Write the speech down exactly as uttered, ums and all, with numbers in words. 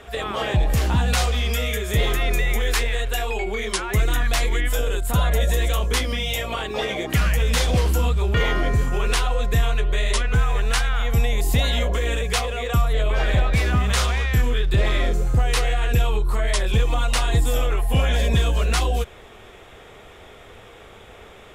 that money. I know these niggas in it, wishing that they were with me. When I make it to the top, it's just gon' be me and my nigga. Cause nigga was fucking with me when I was down the bad. When I give niggas shit, you better go get all your ass. And I'ma do the dance, pray that I never crash. Live my life to the fullest, you never know what.